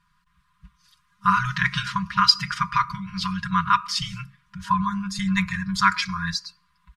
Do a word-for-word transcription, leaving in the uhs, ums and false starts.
Aludeckel von Plastikverpackungen sollte man abziehen, bevor man sie in den gelben Sack schmeißt.